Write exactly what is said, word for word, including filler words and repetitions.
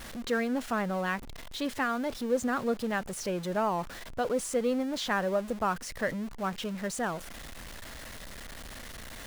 During the final act, she found that he was not looking at the stage at all, but was sitting in the shadow of the box curtain, watching herself.